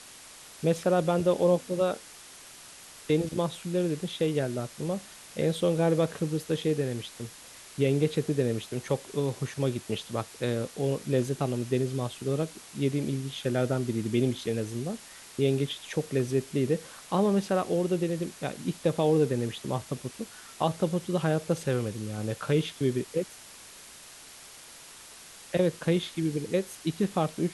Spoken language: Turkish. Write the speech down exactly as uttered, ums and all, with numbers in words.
Mesela ben de o noktada deniz mahsulleri dedin, şey geldi aklıma. En son galiba Kıbrıs'ta şey denemiştim. Yengeç eti denemiştim. Çok e, hoşuma gitmişti. Bak, e, o lezzet anlamı deniz mahsulü olarak yediğim ilginç şeylerden biriydi benim için en azından. Yengeç eti çok lezzetliydi. Ama mesela orada denedim. Ya ilk defa orada denemiştim ahtapotu. Ahtapotu da hayatta sevemedim yani. Kayış gibi bir et. Evet, kayış gibi bir et. İki farklı, üç